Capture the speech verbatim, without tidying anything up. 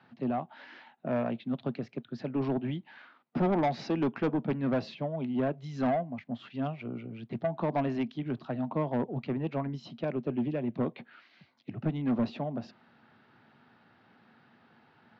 là, euh, avec une autre casquette que celle d'aujourd'hui, pour lancer le Club Open Innovation il y a dix ans. Moi, je m'en souviens, je n'étais pas encore dans les équipes, je travaillais encore au cabinet de Jean-Louis Sica à l'Hôtel de Ville à l'époque. Et l'Open Innovation, bah,